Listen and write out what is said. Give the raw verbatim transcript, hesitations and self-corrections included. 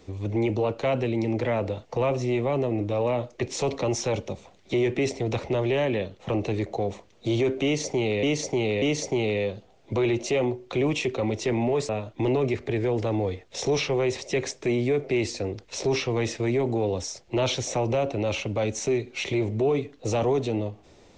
В дни блокады Ленинграда Клавдия Ивановна дала пятьсот концертов. Ее песни вдохновляли фронтовиков. Ее песни, песни, песни были тем ключиком и тем мостом, многих привел домой. Вслушиваясь в тексты ее песен, вслушиваясь в ее голос, наши солдаты, наши бойцы шли в бой за Родину,